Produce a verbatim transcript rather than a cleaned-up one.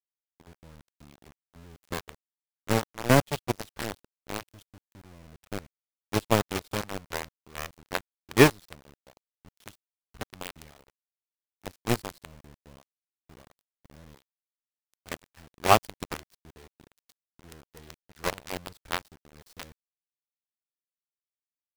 Not just with this person, not just with people on the train. This might be a assembly bank around the bank. It is assembly bank. It's just put the money out. This is assembly bank to us. And I have lots of people experience where they draw on this passage and they say,